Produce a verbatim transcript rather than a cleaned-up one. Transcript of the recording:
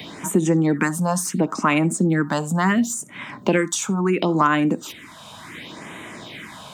message in your business to the clients in your business that are truly aligned